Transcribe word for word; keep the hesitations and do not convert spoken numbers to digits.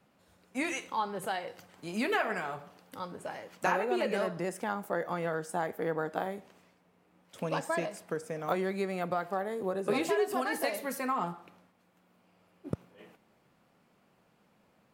You, on the site. You never know. On the site. Are we going to get a discount for on your site for your birthday? twenty-six percent off. Oh, you're giving a Black Friday? What is it? Well, you should be twenty-six percent off.